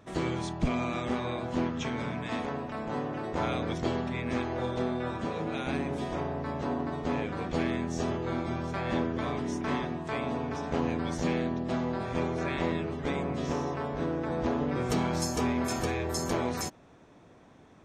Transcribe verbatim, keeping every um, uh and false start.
First part of the journey, I was looking at all the life. There were plants and birds and rocks and things. There were sand, hills and rings. The first thing that was